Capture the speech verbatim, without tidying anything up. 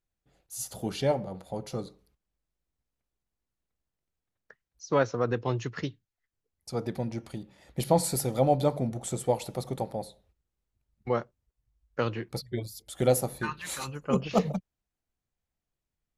Si c'est trop cher, bah, on prend autre chose. Ouais, ça va dépendre du prix. Ça va dépendre du prix. Mais je pense que ce serait vraiment bien qu'on book ce soir. Je sais pas ce que t'en penses. Ouais, perdu. Parce que, parce que là, ça fait. Perdu, perdu, perdu.